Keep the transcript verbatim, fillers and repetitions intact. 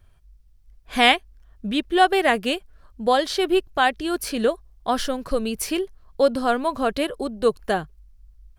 হ্যাঁ, বিপ্লবের আগে বলশেভিক পার্টিও ছিল অসংখ্য মিছিল ও ধর্মঘটের উদ্যোক্তা।